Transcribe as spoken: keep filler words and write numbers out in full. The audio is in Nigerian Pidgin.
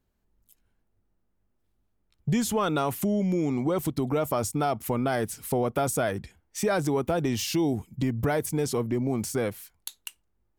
Dis one na full moon wey photographer snap for night for water side. See as the water dey show the brightness of the moon sef.